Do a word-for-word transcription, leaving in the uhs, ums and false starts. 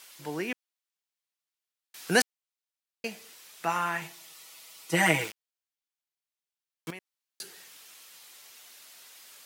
believer. And this is day by day. I mean,